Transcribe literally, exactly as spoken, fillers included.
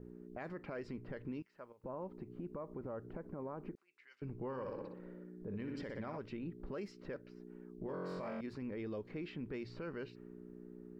Advertising techniques have evolved to keep up with our technologically driven world. The new technology, Place Tips, works by using a location-based service